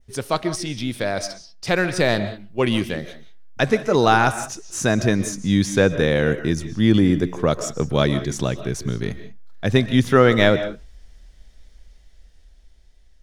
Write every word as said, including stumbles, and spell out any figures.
It's a fucking C G fest. ten out of ten. What do you think? I think the last sentence you said there is really the crux of why you dislike this movie. I think you throwing out